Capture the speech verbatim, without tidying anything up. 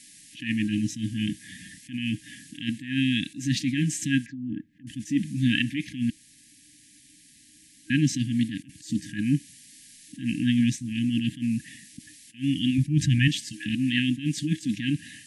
Jamie Lannister, ja. Genau. Der sich die ganze Zeit im Prinzip eine Entwicklung der Lannister-Familie abzutrennen, in einem gewissen Rahmen oder von Rang und ein guter Mensch zu werden, ja, und dann zurückzukehren.